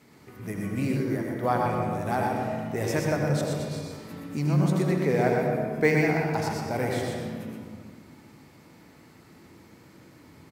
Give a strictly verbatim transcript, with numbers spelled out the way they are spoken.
de vivir, de actuar, de moderar, de hacer tantas cosas. Y no nos tiene que dar pena aceptar eso.